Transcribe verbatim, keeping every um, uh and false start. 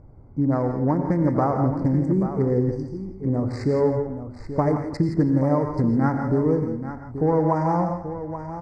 You know, one thing about Mackenzie is, you know, she'll fight tooth and nail to not do it for a while.